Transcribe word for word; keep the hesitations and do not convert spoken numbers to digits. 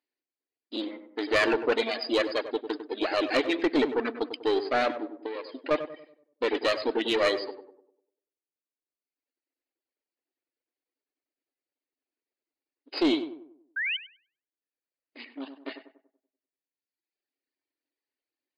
y pues ya lo ponen así al saco. Pues, hay gente que le pone un poquito de sal, un poquito de azúcar, pero ya solo lleva eso. Sí.